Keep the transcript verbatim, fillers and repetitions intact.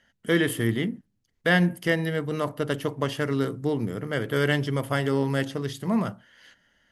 Öyle söyleyeyim. Ben kendimi bu noktada çok başarılı bulmuyorum. Evet, öğrencime faydalı olmaya çalıştım ama